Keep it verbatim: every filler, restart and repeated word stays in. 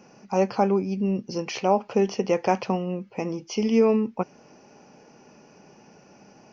Alkaloiden sind Schlauchpilze der Gattungen Penicillium und